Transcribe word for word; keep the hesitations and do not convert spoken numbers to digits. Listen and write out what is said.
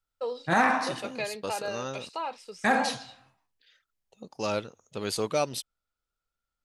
Eles, eles só Não querem se passa estar a nada. pastar, sociedade. Então, claro, também sou calmo. Se